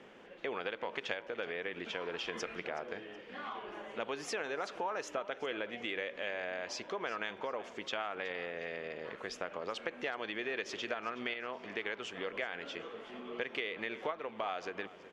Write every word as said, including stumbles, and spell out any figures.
e una delle poche certe ad avere il liceo delle scienze applicate. La posizione della scuola è stata quella di dire eh, siccome non è ancora ufficiale questa cosa, aspettiamo di vedere se ci danno almeno il decreto sugli organici, perché nel quadro base del